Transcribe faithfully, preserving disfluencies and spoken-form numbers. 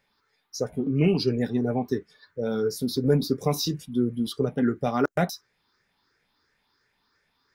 C'est-à-dire que non, je n'ai rien inventé. Euh, ce, ce, même ce principe de, de ce qu'on appelle le parallaxe,